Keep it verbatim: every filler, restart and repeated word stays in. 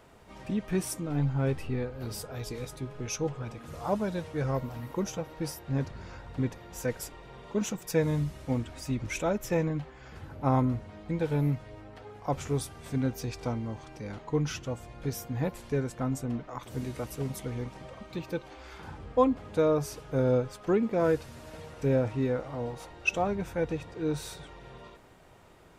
Die Pisteneinheit hier ist I C S-typisch hochwertig verarbeitet. Wir haben eine Kunststoffpistenhead mit sechs Kunststoffzähnen und sieben Stahlzähnen. Am hinteren Abschluss befindet sich dann noch der Kunststoffpistenhead, der das Ganze mit acht Ventilationslöchern gut abdichtet. Und das äh, Spring Guide, der hier aus Stahl gefertigt ist.